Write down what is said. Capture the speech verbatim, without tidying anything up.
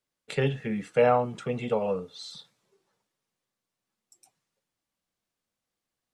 Kid who found twenty dollars.